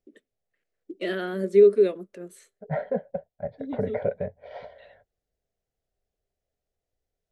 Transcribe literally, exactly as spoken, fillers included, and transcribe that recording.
いやー、地獄が待ってます。はい、じゃあこれからね。